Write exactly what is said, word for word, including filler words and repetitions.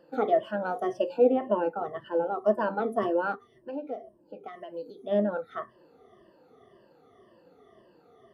ค่ะเดี๋ยวทางเราจะเช็คให้เรียบร้อยก่อนนะคะแล้วเราก็จะมั่นใจว่าไม่ให้เกิดเหตุการณ์แบบนี้อีกแน่นอนค่ะ